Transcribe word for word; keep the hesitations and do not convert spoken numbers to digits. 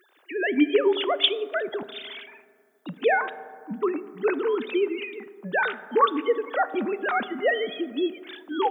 Видел вообще не пойду. Я бы выбрал Сири. Да, может быть, это как-нибудь, да, тебя не сидит.